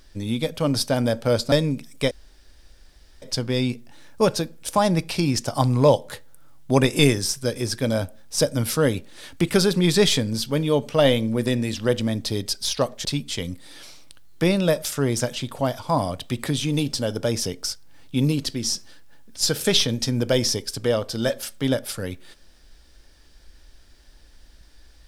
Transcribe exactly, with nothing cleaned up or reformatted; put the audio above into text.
You get to understand their personality, then get to be, or to find the keys to unlock what it is that is going to set them free. Because as musicians, when you're playing within these regimented structured teaching, being let free is actually quite hard, because you need to know the basics. You need to be sufficient in the basics to be able to let be let free.